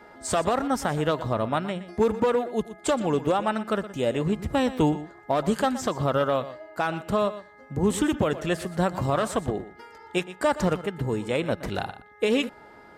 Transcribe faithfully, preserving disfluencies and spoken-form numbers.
ସବର୍ଣ୍ଣ ସାହିର ଘରମାନେ ପୂର୍ବରୁ ଉଚ୍ଚ ମୂଳଦୁଆ ମାନଙ୍କର ତିଆରି ହୋଇଥିବା ହେତୁ ଅଧିକାଂଶ ଘରର କାନ୍ଥ ଭୁଷୁଡ଼ି ପଡ଼ିଥିଲେ ସୁଦ୍ଧା ଘର ସବୁ ଏକାଥରକେ ଧୋଇ ଯାଇ ନଥିଲା। ଏହି